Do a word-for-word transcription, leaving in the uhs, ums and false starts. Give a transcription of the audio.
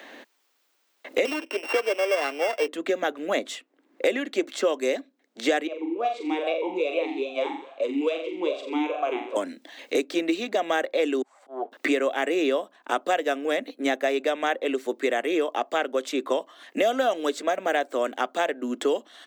Eliud Kipchoge noloyo ang'o e tuke mag ng'wech? Eliud Kipchoge, jariemb ng'wech mane ong'ere ahinya e ng'wech ng'wech mar marathon e kind higa mar elufu piero ariyo apar gang'wen nyaka higa mar elufu piero ariyo apar gochiko, ne oloyo ng'wech mar marathon apar duto